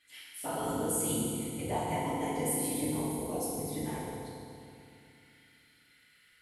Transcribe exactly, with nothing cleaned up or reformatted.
Falando assim, me dá até vontade de assistir de novo, eu gosto muito de Naruto.